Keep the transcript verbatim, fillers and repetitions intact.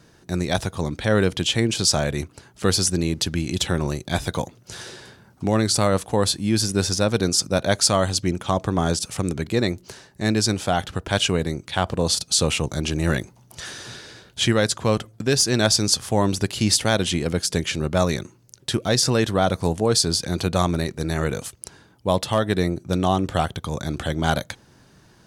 and the ethical imperative to change society versus the need to be eternally ethical. Morningstar, of course, uses this as evidence that X R has been compromised from the beginning and is in fact perpetuating capitalist social engineering. She writes, quote, "This in essence forms the key strategy of Extinction Rebellion, to isolate radical voices and to dominate the narrative, while targeting the non-practical and pragmatic.